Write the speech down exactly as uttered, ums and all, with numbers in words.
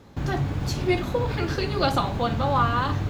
แต่ชีวิตคู่มันขึ้นอยู่กับสองคนปะวะ